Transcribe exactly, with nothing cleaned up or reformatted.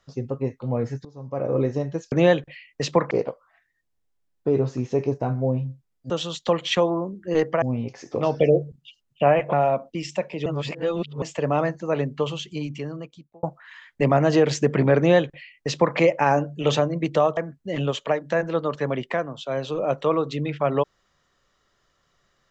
siento que, como dices tú, son para adolescentes. El nivel es porquero. Pero sí sé que están muy, esos talk show eh, para... muy exitosos. No, pero ¿sabe? La pista que yo no sé, son extremadamente talentosos y tienen un equipo de managers de primer nivel, es porque han, los han invitado en los prime time de los norteamericanos, a, eso, a todos los Jimmy Fallon.